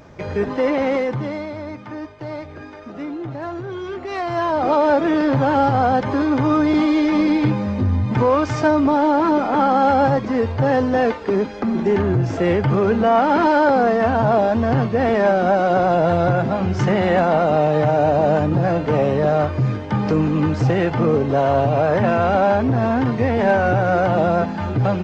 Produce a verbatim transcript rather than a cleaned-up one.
देखते देखते दिन ढल गया और रात हुई, वो समा आज तलक दिल से भुलाया न गया, हमसे आया न गया, तुमसे भुलाया न गया।